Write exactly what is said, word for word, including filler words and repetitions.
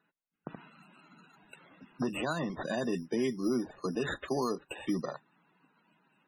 The Giants added Babe Ruth for this tour of Cuba.